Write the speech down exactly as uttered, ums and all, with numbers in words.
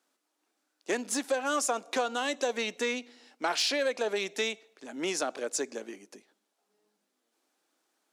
Il y a une différence entre connaître la vérité, marcher avec la vérité, et la mise en pratique de la vérité.